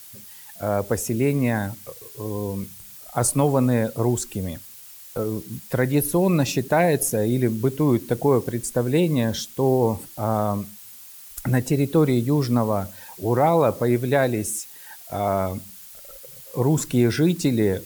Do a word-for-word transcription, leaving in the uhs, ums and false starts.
поселения основаны русскими. Традиционно считается или бытует такое представление, что на территории Южного Урала появлялись русские жители